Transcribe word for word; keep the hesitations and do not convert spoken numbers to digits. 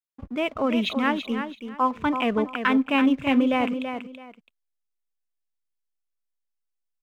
their originality, often evoke uncanny familiarity.